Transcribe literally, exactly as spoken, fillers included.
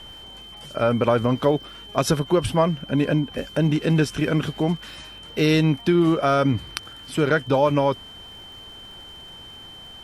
um, by die winkel as 'n verkoopsman in die in, in die industrie ingekom en toe um, so ruk daarna